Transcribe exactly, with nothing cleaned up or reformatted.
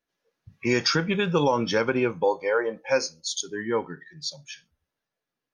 He attributed the longevity of Bulgarian peasants to their yogurt consumption.